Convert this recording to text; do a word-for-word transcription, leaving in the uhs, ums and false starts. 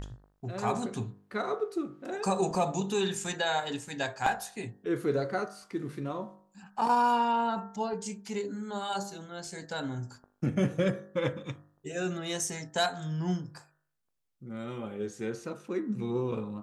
O É, o Ca- Kabuto? Kabuto, O, é. Ka- o Kabuto, ele foi da, ele foi da Katsuki? Ele foi da Akatsuki no final. Ah, pode crer. Nossa, eu não ia acertar nunca. Eu não ia acertar nunca. Não, essa, essa foi boa,